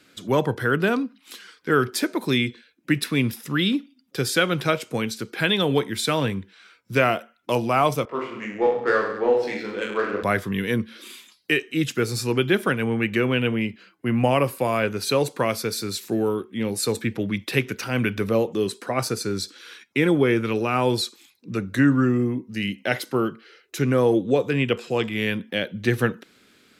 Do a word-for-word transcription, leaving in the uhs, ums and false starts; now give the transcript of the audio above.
well prepared them, there are typically between three to seven touch points, depending on what you're selling, that allows that person to be well prepared, well seasoned, and ready to buy from you. And it, each business is a little bit different. And when we go in and we we modify the sales processes for, you know, salespeople, we take the time to develop those processes in a way that allows the guru, the expert, to know what they need to plug in at different